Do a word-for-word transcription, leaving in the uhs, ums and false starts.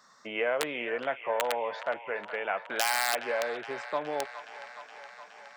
Y a vivir en la costa, al frente de la playa, eso es como